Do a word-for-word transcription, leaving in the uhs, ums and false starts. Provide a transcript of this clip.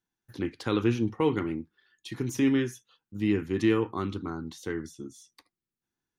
ethnic television programming to consumers via video on demand services.